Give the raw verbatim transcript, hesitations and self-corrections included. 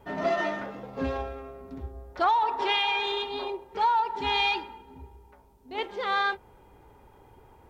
تا کی تا کی بتم